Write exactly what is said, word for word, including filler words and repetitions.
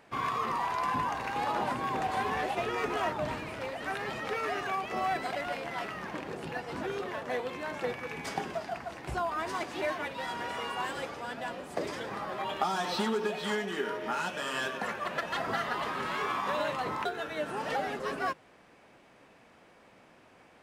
Hey, what you guys say for the So I'm like terrified to go to my face. I like run down the station. Alright, she was a junior. My bad. They're like, like,